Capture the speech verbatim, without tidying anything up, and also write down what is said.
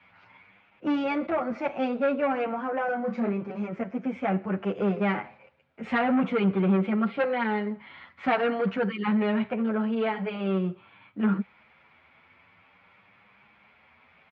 Y entonces ella y yo hemos hablado mucho de la inteligencia artificial porque ella sabe mucho de inteligencia emocional, sabe mucho de las nuevas tecnologías de los